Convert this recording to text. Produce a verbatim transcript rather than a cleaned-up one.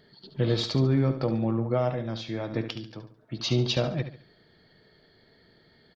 El estudio tomó lugar en la ciudad de Quito, Pichincha, Ecuador.